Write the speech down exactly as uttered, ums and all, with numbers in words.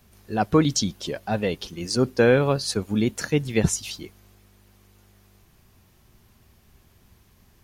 La politique avec les auteurs se voulait très diversifiée.